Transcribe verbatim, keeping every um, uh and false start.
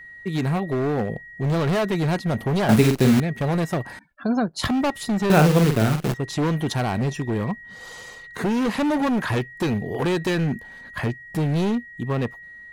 이긴 하고 운영을 해야 되긴 하지만 돈이 안 되기 때문에 병원에서 항상 찬밥 신세를 하는 겁니다. 그래서 지원도 잘 안 해주고요. 그 해묵은 갈등, 오래된 갈등이 이번에